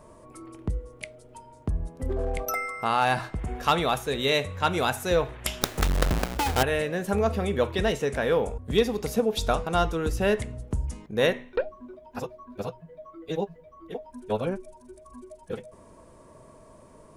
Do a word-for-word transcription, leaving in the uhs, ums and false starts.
아, 감이 왔어요. 예, 감이 왔어요. 아래에는 삼각형이 몇 개나 있을까요? 위에서부터 세봅시다. 하나, 둘, 셋, 넷, 다섯, 여섯, 일곱, 일곱, 여덟, 여덟.